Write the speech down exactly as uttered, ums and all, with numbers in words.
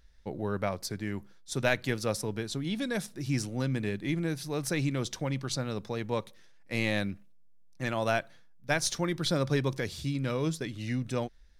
what we're about to do. So that gives us a little bit. So even if he's limited, even if, let's say he knows twenty percent of the playbook and, and all that, that's twenty percent of the playbook that he knows that you don't.